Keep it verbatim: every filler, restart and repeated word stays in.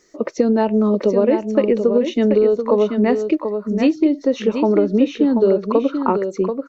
акціонерного товариства із залученням додаткових внесків здійснюється шляхом розміщення додаткових акцій.